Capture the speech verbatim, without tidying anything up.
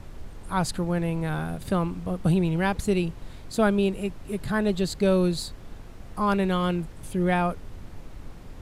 Oscar-winning uh, film Bohemian Rhapsody. So I mean, it it kind of just goes on and on throughout